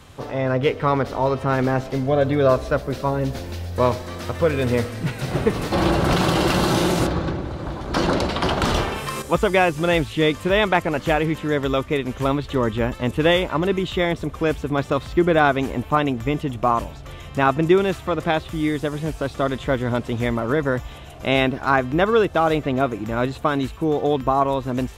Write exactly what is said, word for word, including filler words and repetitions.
And I get comments all the time asking what I do with all the stuff we find. Well, I put it in here. What's up guys, my name's Jake. Today I'm back on the Chattahoochee River located in Columbus, Georgia. And today I'm gonna be sharing some clips of myself scuba diving and finding vintage bottles. Now I've been doing this for the past few years, ever since I started treasure hunting here in my river. And I've never really thought anything of it, you know, I just find these cool old bottles and I've been